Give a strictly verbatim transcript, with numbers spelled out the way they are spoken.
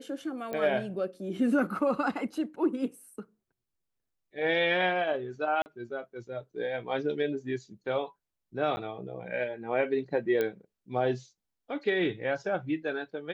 deixa eu chamar um é. amigo aqui, sacou? É tipo isso. É, exato, exato, exato. É mais ou menos isso. Então, não, não, não é, não é brincadeira. Mas, ok, essa é a vida, né? Também